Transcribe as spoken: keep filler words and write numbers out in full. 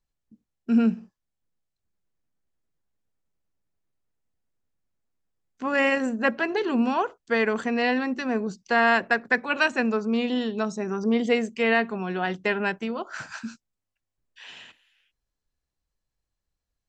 Ujú. Pues, depende el humor, pero generalmente me gusta, ¿te te acuerdas en dos mil, no sé, dos mil seis que era como lo alternativo?